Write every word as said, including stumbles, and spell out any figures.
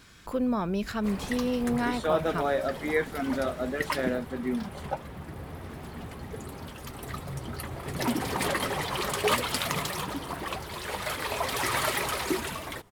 คุณหมอมีคำที่ง่า We ยกว่า saw the ครับ boy appear from the other side of the dunes.